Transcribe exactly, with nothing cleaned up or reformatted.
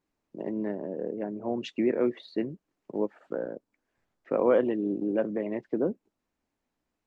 لأن يعني هو مش كبير قوي في السن، هو في في أوائل الأربعينات كده.